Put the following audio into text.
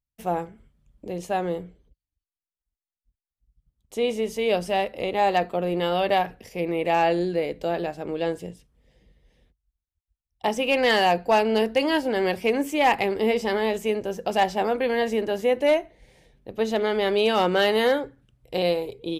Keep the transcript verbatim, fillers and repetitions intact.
Fa, del SAME. Sí, sí, sí, o sea, era la coordinadora general de todas las ambulancias. Así que nada, cuando tengas una emergencia, en vez de llamar al ciento, o sea, llama primero al ciento siete, después llama a mi amigo, a Mana, eh, y